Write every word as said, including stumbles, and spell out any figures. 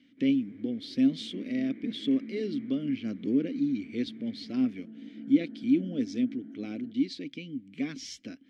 Tem bom senso é a pessoa esbanjadora e irresponsável. E aqui um exemplo claro disso é quem gasta